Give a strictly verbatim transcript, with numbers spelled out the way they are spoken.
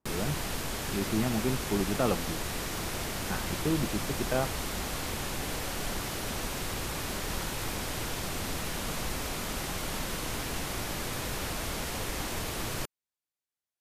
ya, selisihnya mungkin sepuluh juta lebih. Nah itu di situ kita